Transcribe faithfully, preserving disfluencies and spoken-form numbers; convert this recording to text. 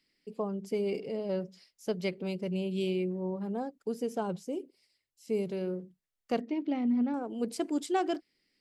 कौन से अ, सब्जेक्ट में करनी है, ये वो है ना, उस हिसाब से फिर करते हैं प्लान, है ना। मुझसे पूछना अगर